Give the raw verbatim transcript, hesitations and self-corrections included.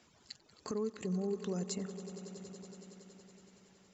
Крой прямого платья.